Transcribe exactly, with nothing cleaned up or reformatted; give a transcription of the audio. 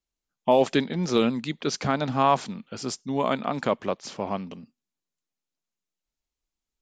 Auf den Inseln gibt es keinen Hafen, es ist nur ein Ankerplatz vorhanden.